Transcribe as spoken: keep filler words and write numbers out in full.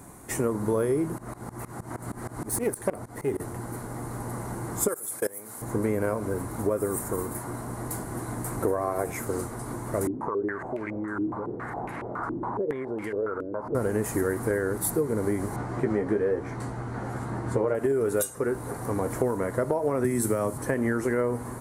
of the blade. You see it's kind of pitted. Surface pitting from being out in the weather for garage for probably thirty or forty years. I can easily get rid of it. That's not an issue right there. It's still going to be give me a good edge. So what I do is I put it on my Tormek. I bought one of these about ten years ago.